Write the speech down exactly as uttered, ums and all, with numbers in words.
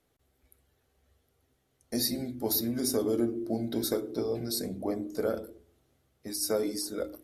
Es imposible saber el punto exacto donde se encuentra esa isla .